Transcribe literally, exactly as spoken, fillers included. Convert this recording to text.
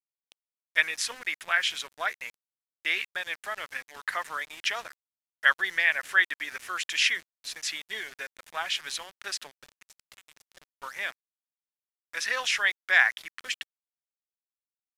And in so many flashes of lightning, the eight men in front of him were covering each other, every man afraid to be the first to shoot, since he knew that the flash of his own pistol was for him. As Hale shrank back, he pushed